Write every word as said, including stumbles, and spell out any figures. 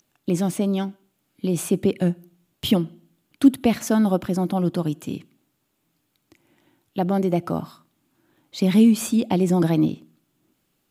les enseignants, les C P E, pions, toute personne représentant l'autorité. La bande est d'accord. J'ai réussi à les engrainer.